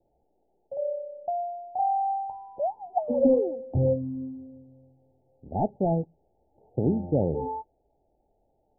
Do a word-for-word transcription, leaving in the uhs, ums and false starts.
That's right. Three goes.